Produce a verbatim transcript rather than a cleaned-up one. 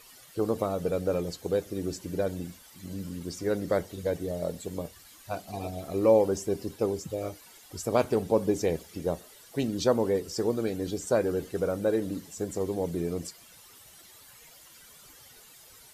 che uno fa per andare alla scoperta di questi grandi, di questi grandi parchi legati a, insomma, a- a- all'ovest e tutta questa, questa parte un po' desertica. Quindi diciamo che secondo me è necessario perché per andare lì senza automobile non si